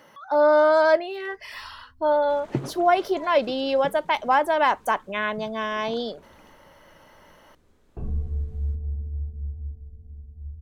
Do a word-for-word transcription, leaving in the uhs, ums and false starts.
เออ เนี่ย เออ ช่วยคิดหน่อยดีว่าจะแต่ ว่าจะแบบจัดงานยังไง?